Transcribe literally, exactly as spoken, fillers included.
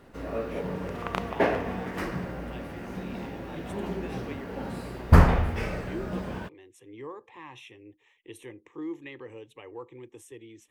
And your passion is to improve neighborhoods by working with the city's